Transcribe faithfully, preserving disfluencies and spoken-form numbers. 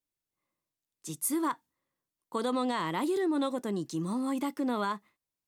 実は、子供があらゆる物事に疑問を抱くのは、